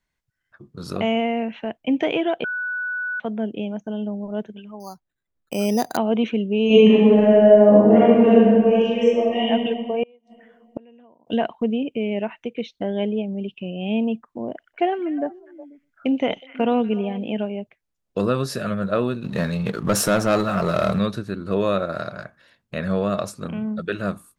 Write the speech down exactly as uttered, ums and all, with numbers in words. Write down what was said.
بالظبط. آه فانت ايه رأيك؟ تفضل ايه مثلا لو مراتك اللي هو آه لا اقعدي في البيت و- واعملي واجب كويس واعملي الاكل كويس، ولا اللي هو لا خدي آه راحتك اشتغلي اعملي كيانك وكلام من ده. انت كراجل يعني ايه رأيك؟ والله بصي، انا من الاول يعني بس عايز اعلق على نقطة اللي هو، يعني هو اصلا امم. قابلها